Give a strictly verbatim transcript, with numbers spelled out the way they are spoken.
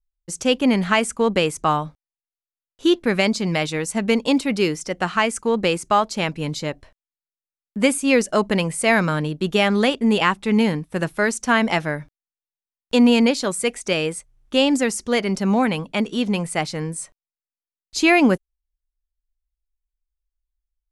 taken in high school baseball. Heat prevention measures have been introduced at the high school baseball championship. This year's opening ceremony began late in the afternoon for the first time ever. In the initial six days, games are split into morning and evening sessions. Cheering with